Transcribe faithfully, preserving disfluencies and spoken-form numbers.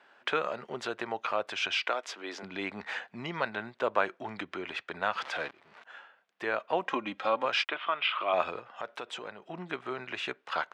an unser demokratisches Staatswesen legen, niemanden dabei ungebührlich benachteiligen. Der Autoliebhaber Stefan Schrahe hat dazu eine ungewöhnliche Praxis.